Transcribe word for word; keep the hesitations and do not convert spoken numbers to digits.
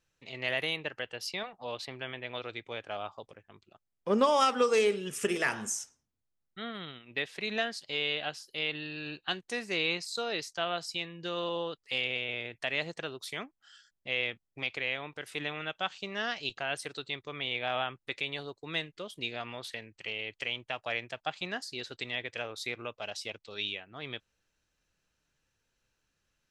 ¿En el área de interpretación o simplemente en otro tipo de trabajo, por ejemplo? O no, hablo del freelance. Mm, de freelance, eh, as- el, antes de eso estaba haciendo eh, tareas de traducción. Eh, me creé un perfil en una página y cada cierto tiempo me llegaban pequeños documentos, digamos entre treinta o cuarenta páginas, y eso tenía que traducirlo para cierto día, ¿no? Y me